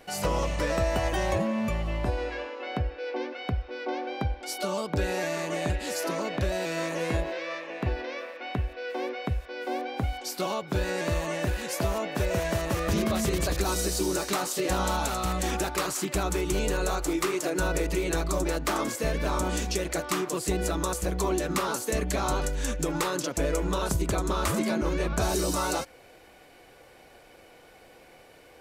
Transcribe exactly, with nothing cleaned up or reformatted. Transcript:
Sto bene, sto bene, sto bene, sto bene, sto bene. Tipa senza classe su una classe A, la classica velina la cui vita è una vetrina come ad Amsterdam. Cerca tipo senza master con le Mastercard, non mangia però mastica, mastica, non è bello ma la